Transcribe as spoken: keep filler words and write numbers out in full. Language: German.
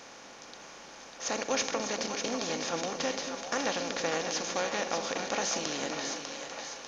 Sein Ursprung wird in Indien vermutet, anderen Quellen zufolge auch in Brasilien.